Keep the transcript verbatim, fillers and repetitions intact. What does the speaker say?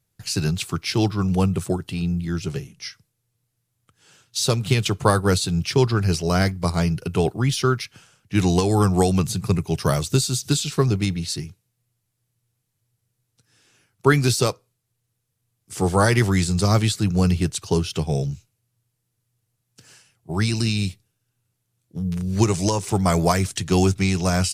accidents for children one to fourteen years of age. Some cancer progress in children has lagged behind adult research due to lower enrollments in clinical trials. This is this is from the B B C. Bring this up for a variety of reasons. Obviously, one hits close to home. Really would have loved for my wife to go with me last